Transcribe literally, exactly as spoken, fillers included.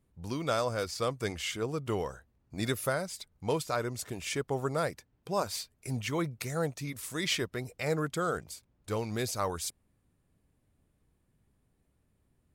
Blue Nile has something she'll adore. Need it fast? Most items can ship overnight. Plus, enjoy guaranteed free shipping and returns. Don't miss our